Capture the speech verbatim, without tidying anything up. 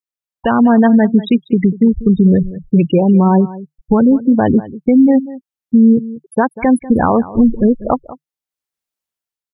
da mal nach einer Geschichte gesucht und die möchte ich mir gern mal vorlesen, weil ich finde, die sagt ganz viel aus und ist auch